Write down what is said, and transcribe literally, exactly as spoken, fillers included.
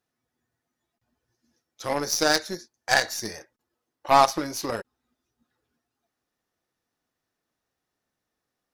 Tony Sanchez, accent, possibly slurred.